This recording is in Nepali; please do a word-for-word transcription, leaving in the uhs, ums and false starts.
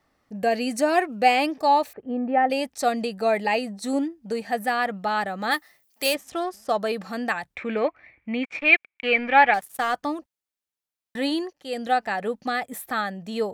द रिजर्भ ब्याङ्क अफ इन्डियाले चण्डीगढलाई जुन दुई हजार बाह्रमा तेस्रो सबैभन्दा ठुलो निक्षेप केन्द्र र सातौँ ऋण केन्द्रका रूपमा स्थान दियो।